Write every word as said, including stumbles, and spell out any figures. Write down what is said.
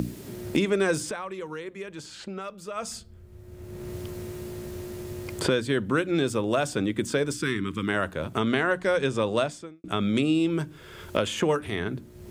Even as Saudi Arabia just snubs us. It says here, Britain is a lesson. You could say the same of America. America is a lesson, a meme, a shorthand